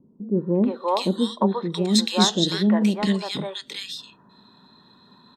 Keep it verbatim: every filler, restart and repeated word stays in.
Κι εγώ, όπως και η καρδιά μου να τρέχει.